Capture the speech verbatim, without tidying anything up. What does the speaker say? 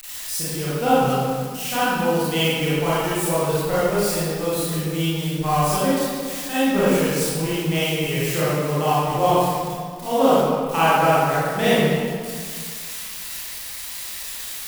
city of Dublin. Shambles may be appointed for this purpose in the most convenient parts of it, and bushes we may be assured will not be wanted, although I would recommend